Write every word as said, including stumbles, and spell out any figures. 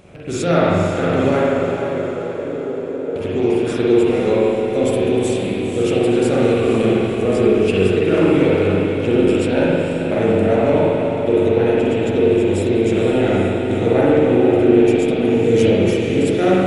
Zaak artykułów tego Konstytucji dotyczących zasady władzy rodzicielskiej, która mówi o tym, że rodzice mają prawo do wychowania dzieci zgodnie z własnymi przekonaniami. Wychowanie powinno w tym większym stopniu bliżej dziecka